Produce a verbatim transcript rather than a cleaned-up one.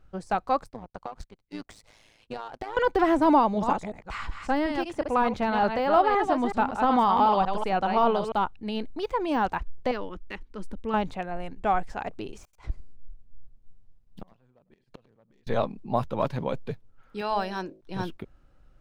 kaksituhattakaksikymmentäyksi. Ja tehän olette vähän samaa musaa soittaa. Sajan ja Blind Channel, teillä on vähän semmoista samaa aluetta sieltä hallusta. Niin mitä mieltä te ootte tuosta Blind Channelin Dark Side-biisistä? No, se hyvä biisi, tosi hyvä biisi. Ja mahtavaa, että he voitti. Joo, ihan, ihan